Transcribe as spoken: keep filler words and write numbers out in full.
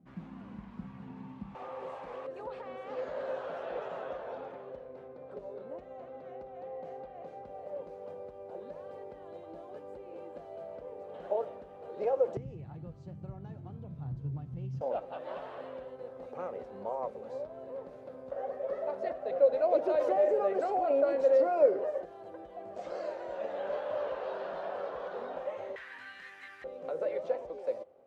Your hair. Or the other day I got set. There are now underpads with my face on. Apparently it's marvellous. That's it. They know, they know what time it is. They know what time it is. It's true. And is that your checkbook thing?